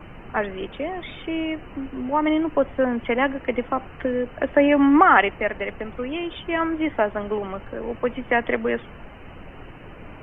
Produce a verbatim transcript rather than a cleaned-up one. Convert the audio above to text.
aș zice, și oamenii nu pot să înțeleagă că, de fapt, asta e o mare pierdere pentru ei și am zis azi în glumă că opoziția trebuie